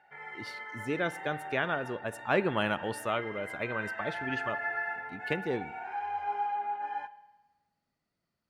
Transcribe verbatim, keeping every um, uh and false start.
Ich sehe das ganz gerne, also als allgemeine Aussage oder als allgemeines Beispiel würde ich mal, kennt ihr